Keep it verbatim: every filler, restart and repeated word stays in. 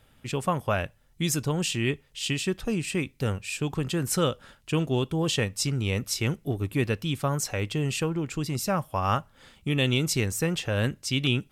税收放缓。与此同时，实施退税等纾困政策，中国多省今年前五个月的地方财政收入出现下滑。云南年减三成，吉林